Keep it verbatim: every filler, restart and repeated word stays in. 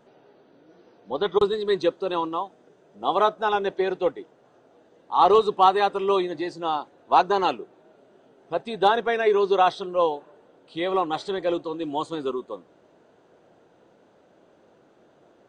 మొదటి రోజు నుంచి మేము చెప్తూనే ఉన్నాం, నవరత్నాలు అనే పేరుతోటి ఆ రోజు పాదయాత్రలో ఈయన చేసిన వాగ్దానాలు ప్రతి దానిపైన ఈరోజు రాష్ట్రంలో కేవలం నష్టమే కలుగుతుంది, మోసమే జరుగుతుంది.